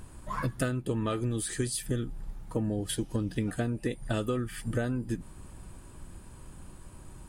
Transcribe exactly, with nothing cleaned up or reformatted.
Tanto Magnus Hirschfeld como su contrincante Adolf Brand